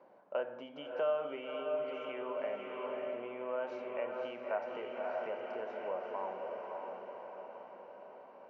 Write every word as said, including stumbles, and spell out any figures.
A digital weighing scale and numerous empty plastic packets were found.